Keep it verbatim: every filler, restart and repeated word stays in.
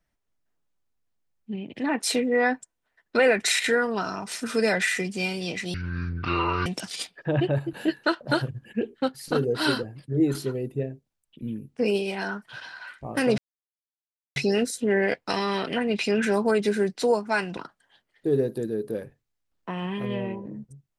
嗯，那其实为了吃嘛，付出点儿时间也是应该的。是的，是的，民以食为天。嗯，对呀，那你好的。平时，嗯，那你平时会就是做饭的？对对对对对。然后嗯，